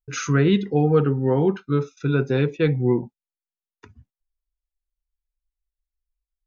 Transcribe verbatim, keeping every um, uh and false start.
trade over the road with Philadelphia grew.